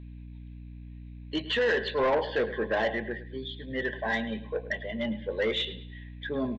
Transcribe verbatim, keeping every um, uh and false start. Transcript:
The turrets were also provided with dehumidifying equipment and insulation to